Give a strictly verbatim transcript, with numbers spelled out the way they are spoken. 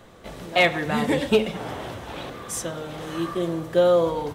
Everybody. So you can go